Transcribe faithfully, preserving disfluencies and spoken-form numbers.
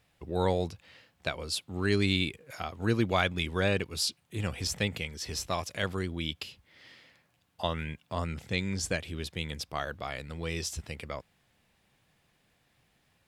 world that was really, uh, really widely read. It was, you know, his thinkings, his thoughts every week on on things that he was being inspired by and the ways to think about.